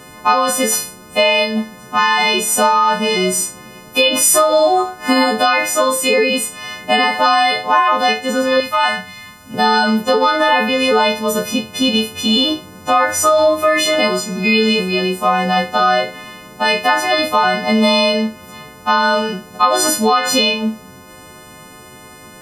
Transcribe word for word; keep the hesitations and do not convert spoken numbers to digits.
roses, then I saw his Game Soul, the Dark Souls series, and I thought, wow, like, this was really fun. Um, the one that I really liked was a PvP Dark Soul version. It was really, really fun. I thought, like, that's really fun. And then, um, I was just watching